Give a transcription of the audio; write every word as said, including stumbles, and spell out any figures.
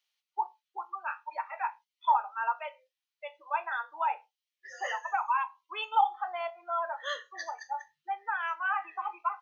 ชุดชุดมึงอ่ะกูอยากให้แบบถอดออกมาแล้วเป็นเป็นชุดว่ายน้ำด้วยเสร็จแล้วก็แบบว่าวิ่งลงทะเลไปเลยแบบสวยแบบเล่นน้ำมากดีป่ะดีป่ะ